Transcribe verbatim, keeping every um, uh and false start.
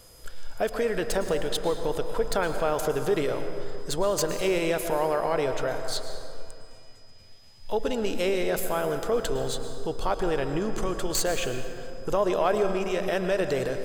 I've created a template to export both a QuickTime file for the video, as well as an A A F for all our audio tracks. Opening the A A F file in Pro Tools will populate a new Pro Tools session with all the audio media and metadata